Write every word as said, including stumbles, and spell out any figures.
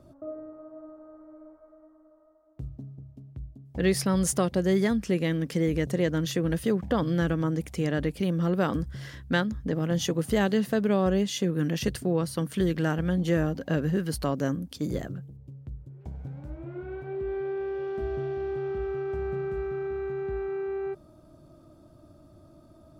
Ryssland startade egentligen kriget redan tjugo fjorton när de annekterade Krimhalvön. Men det var den tjugofjärde februari tjugohundratjugotvå som flyglarmen ljöd över huvudstaden Kiev.